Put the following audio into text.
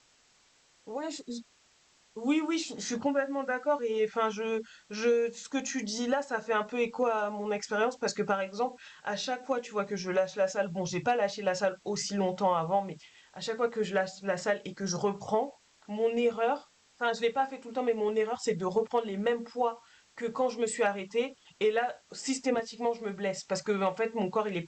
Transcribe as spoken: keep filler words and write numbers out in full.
Ouais, je- je- oui, oui, je, je suis complètement d'accord et enfin, je, je, ce que tu dis là, ça fait un peu écho à mon expérience parce que par exemple, à chaque fois, tu vois que je lâche la salle, bon, j'ai pas lâché la salle aussi longtemps avant, mais à chaque fois que je lâche la salle et que je reprends, mon erreur, enfin, je l'ai pas fait tout le temps, mais mon erreur, c'est de reprendre les mêmes poids que quand je me suis arrêtée et là, systématiquement, je me blesse parce que en fait, mon corps, il est